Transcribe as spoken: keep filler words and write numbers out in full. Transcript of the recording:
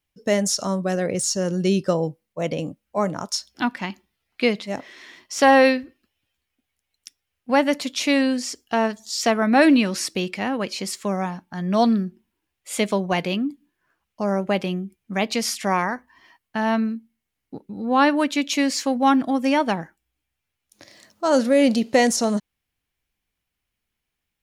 depends on whether it's a legal wedding or not. Okay, good. Yeah. So whether to choose a ceremonial speaker, which is for a, a non-civil wedding, or a wedding registrar, um, why would you choose for one or the other? Well, it really depends on